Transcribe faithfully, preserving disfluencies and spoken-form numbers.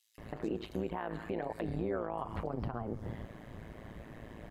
We'd have, you know, a year off one time.